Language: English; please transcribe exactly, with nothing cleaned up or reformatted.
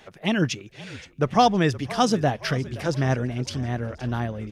of energy. The problem is, because of that trait, because matter and antimatter annihilate